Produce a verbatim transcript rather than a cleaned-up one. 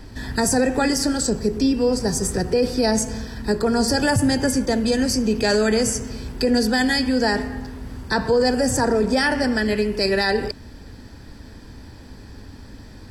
a saber cuáles son los objetivos, las estrategias, a conocer las metas y también los indicadores que nos van a ayudar a poder desarrollar de manera integral